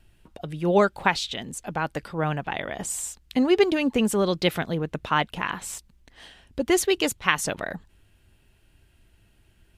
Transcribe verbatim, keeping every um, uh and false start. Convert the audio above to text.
of your questions about the coronavirus. And we've been doing things a little differently with the podcast. But this week is Passover.